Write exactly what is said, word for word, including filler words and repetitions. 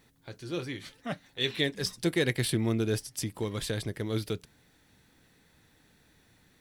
Hát ez az is. Egyébként ez tök érdekes, hogy mondod ezt a cikkolvasást, nekem az jutott